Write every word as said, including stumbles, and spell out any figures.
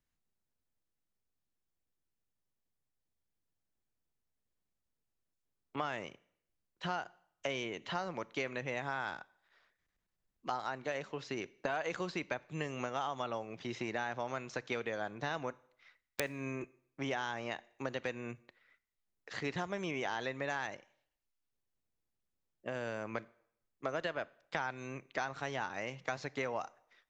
ไม่ถ้าไอถ้าสมมติเกมใน พี เอส ห้าบางอันก็ Exclusive แต่ว่า Exclusive แป๊บหนึ่งมันก็เอามาลง พี ซี ได้เพราะมันสเกลเดียวกันถ้าสมมติเป็น วี อาร์ เงี้ยมันจะเป็นคือถ้าไม่มี วี อาร์ เล่นไม่ได้เออมันมันก็จะแบบการการขยายการสเกลอะ